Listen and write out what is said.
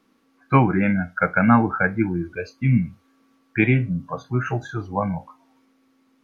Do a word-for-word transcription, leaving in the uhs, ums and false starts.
В то время, как она выходила из гостиной, в передней послышался звонок.